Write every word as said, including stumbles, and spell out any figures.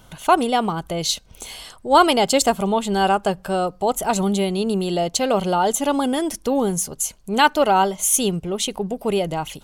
Familia Mateș. Oamenii aceștia frumoși ne arată că poți ajunge în inimile celorlalți rămânând tu însuți, natural, simplu și cu bucurie de a fi.